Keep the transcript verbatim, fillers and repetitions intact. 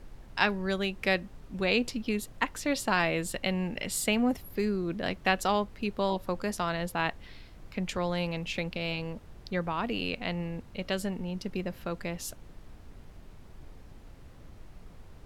a really good way to use exercise, and same with food. Like that's all people focus on, is that controlling and shrinking your body, and it doesn't need to be the focus